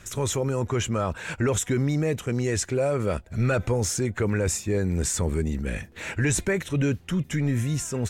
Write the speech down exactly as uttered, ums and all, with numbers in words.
transformé en cauchemar, lorsque mi-maître, mi-esclave, ma pensée comme la sienne s'envenimait. Le spectre de toute une vie sans